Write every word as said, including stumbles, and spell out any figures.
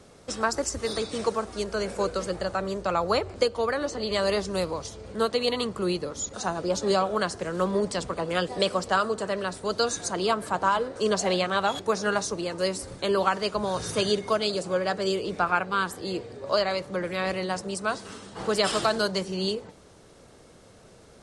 Más del setenta y cinco por ciento de fotos del tratamiento a la web te cobran los alineadores nuevos, no te vienen incluidos. O sea, había subido algunas, pero no muchas, porque al final me costaba mucho hacerme las fotos, salían fatal y no se veía nada, pues no las subía. Entonces, en lugar de como seguir con ellos, volver a pedir y pagar más y otra vez volverme a ver en las mismas, pues ya fue cuando decidí